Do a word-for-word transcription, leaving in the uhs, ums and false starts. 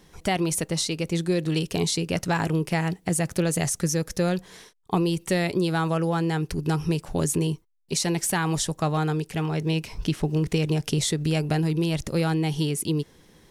természetességet és gördülékenységet várunk el ezektől az eszközöktől, amit nyilvánvalóan nem tudnak még hozni. És ennek számos oka van, amikre majd még ki fogunk térni a későbbiekben, hogy miért olyan nehéz imi.